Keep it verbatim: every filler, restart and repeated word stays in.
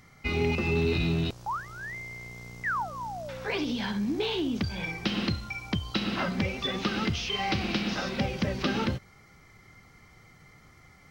Pretty amazing. Amazing food chains. Amazing food.